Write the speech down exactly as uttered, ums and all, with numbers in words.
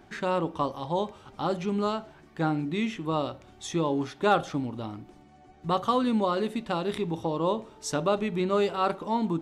шаҳру қалъаҳо аз ҷумла гангдиш ва сиёвушгард шумурданд. ба қавли муаллифи таърихи Бухоро, сабаби бинои арк он буд